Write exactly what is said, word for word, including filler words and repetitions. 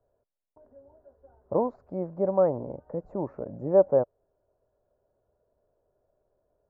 Русские в Германии. Катюша. девятое